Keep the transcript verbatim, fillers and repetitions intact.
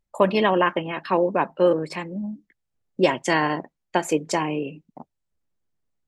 คนที่เรารักอย่างเงี้ยเขาแบบเออฉันอยากจะตัดสินใจ